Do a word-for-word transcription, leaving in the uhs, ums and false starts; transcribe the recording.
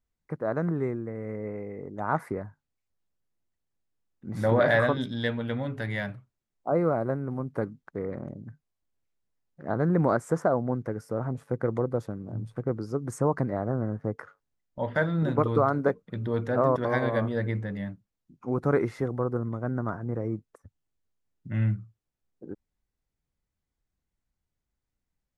كانت اعلان ل... ل... لعافية، مش اللي في هو الاخر اعلان خالص. لم- لمنتج يعني. ايوه اعلان لمنتج، آه، اعلان لمؤسسة او منتج، الصراحة مش فاكر برضه عشان مش فاكر بالظبط، بس هو كان اعلان انا فاكر. هو فعلا وبرضه الدوت عندك الدوتات دي اه بتبقى حاجة اه جميلة جدا يعني. وطارق الشيخ برضه لما غنى مع امير عيد. امم